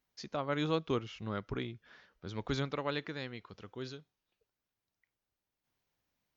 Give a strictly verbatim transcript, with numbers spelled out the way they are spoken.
citar vários autores, não é por aí. Mas uma coisa é um trabalho académico, outra coisa